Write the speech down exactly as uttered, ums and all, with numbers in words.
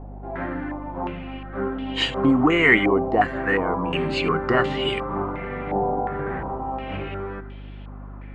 Beware your death there means your death here.